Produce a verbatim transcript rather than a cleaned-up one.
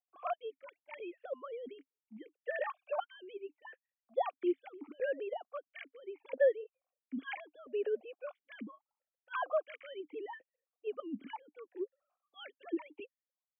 Monica kaiso moyori, ଯୁକ୍ତରାଷ୍ଟ୍ର America ଜାତିସଂଘର ନିରାପତ୍ତା ପରିଷଦରେ ଭାରତ ବିରୋଧୀ ପ୍ରସ୍ତାବ ଆଗତ କରିଥିଲା ଏବଂ ଭାରତକୁ ଅର୍ଥନୈତିକ